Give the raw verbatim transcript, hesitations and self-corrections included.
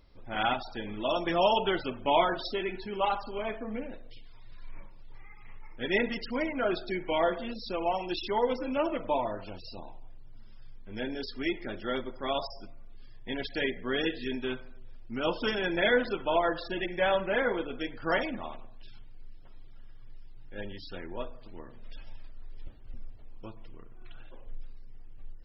past, and lo and behold, there's a barge sitting two lots away from it. And in between those two barges, along the shore, was another barge I saw. And then this week, I drove across the interstate bridge into Milton, and there's a barge sitting down there with a big crane on it. And you say, what the world? What the world?